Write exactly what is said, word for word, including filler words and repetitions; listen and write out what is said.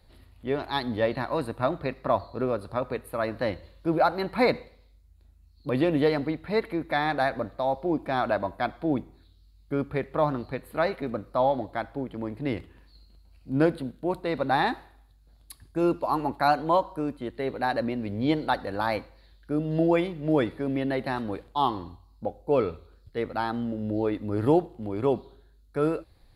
dương anh vậy thà ôi sẽ phóng phết pro rồi sẽ phóng phết sài thế cứ vì ăn miếng phết bởi dương thì dây em bị phết cứ ca đại bẩn to pui cao đại bằng cát pui cứ phết pro nằng phết sấy cứ bẩn to bằng cát pui cho mình cái này nơi chụp bút tê và đá cứ bọn bằng cát mốc cứ chỉ tê và đá để miền vì nhiên đạch để lại cứ muối muối cứ miền đây tham muối ong bọc cồn tê và đá muối muối rúp muối rúp cứ